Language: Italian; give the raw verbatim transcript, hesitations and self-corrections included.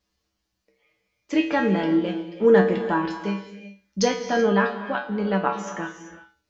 Tre cannelle, una per parte, gettano l'acqua nella vasca.